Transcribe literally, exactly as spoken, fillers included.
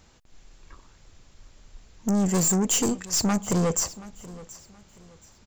невезучий смотреть